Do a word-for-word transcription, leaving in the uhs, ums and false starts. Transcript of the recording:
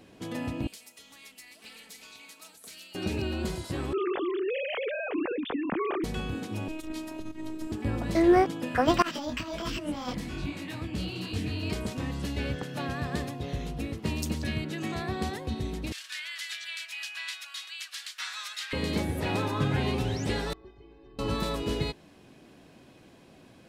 うむ、これが正解ですね。